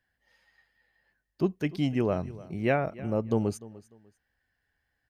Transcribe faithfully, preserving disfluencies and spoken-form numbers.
Тут такие дела. Я на одном из